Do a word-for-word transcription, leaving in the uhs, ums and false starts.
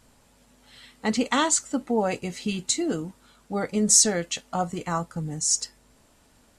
And he asked the boy if he, too, were in search of the alchemist.